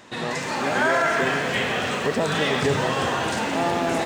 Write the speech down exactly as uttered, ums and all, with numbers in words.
What time is it in the gym?